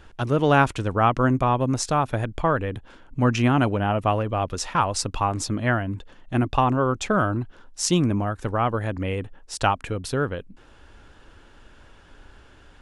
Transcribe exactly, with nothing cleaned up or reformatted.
A little after the robber and Baba Mustapha had parted, Morgiana went out of Ali Baba's house upon some errand, and upon her return, seeing the mark the robber had made, stopped to observe it.